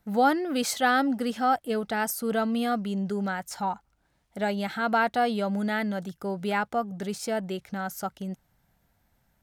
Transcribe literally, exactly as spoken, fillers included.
वन विश्रामगृह एउटा सुरम्य बिन्दुमा छ र यहाँबाट यमुना नदीको व्यापक दृश्य देख्न सकिन्छ।